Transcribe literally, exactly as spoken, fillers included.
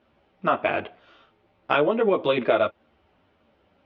Not bad. I wonder what Blade got up.